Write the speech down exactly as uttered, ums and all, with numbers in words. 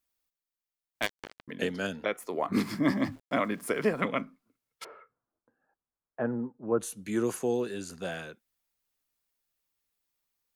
Amen. That's the one. I don't need to say the other one. And what's beautiful is that